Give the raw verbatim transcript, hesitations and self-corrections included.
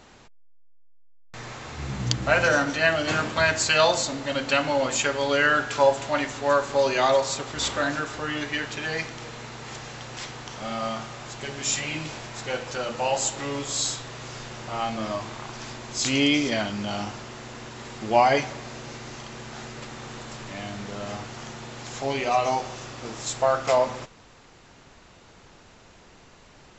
Hi there, I'm Dan with Interplant Sales. I'm going to demo a Chevalier twelve twenty-four fully auto surface grinder for you here today. Uh, it's a good machine. It's got uh, ball screws on the Z and uh, Y, and uh, fully auto with spark out.